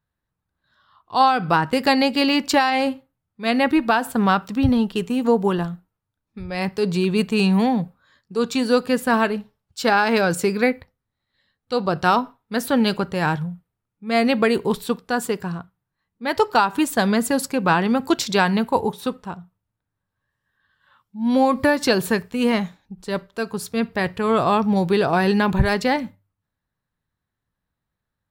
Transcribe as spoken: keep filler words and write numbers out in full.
और बातें करने के लिए चाय। मैंने अभी बात समाप्त भी नहीं की थी, वो बोला, मैं तो जीवित ही हूँ दो चीज़ों के सहारे, चाय और सिगरेट। तो बताओ, मैं सुनने को तैयार हूँ, मैंने बड़ी उत्सुकता से कहा। मैं तो काफ़ी समय से उसके बारे में कुछ जानने को उत्सुक था। मोटर चल सकती है जब तक उसमें पेट्रोल और मोबिल ऑयल ना भरा जाए।